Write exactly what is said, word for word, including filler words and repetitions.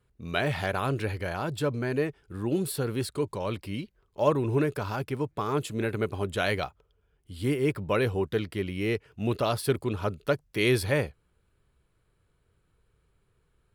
میں حیران رہ گیا جب میں نے روم سروس کو کال کی اور انہوں نے کہا کہ وہ پانچ منٹ میں پہنچ جائے گا۔ یہ ایک بڑے ہوٹل کے لیے متاثر کن حد تک تیز ہے!